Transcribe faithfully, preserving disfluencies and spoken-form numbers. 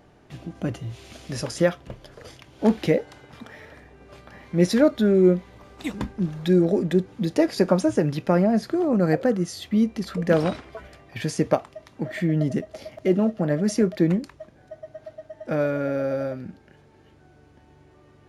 Du coup, pas des, des sorcières. Ok. Mais ce genre de, de, de, de texte comme ça, ça me dit pas rien. Est-ce qu'on n'aurait pas des suites, des trucs d'avant? Je sais pas. Aucune idée. Et donc, on avait aussi obtenu... Euh...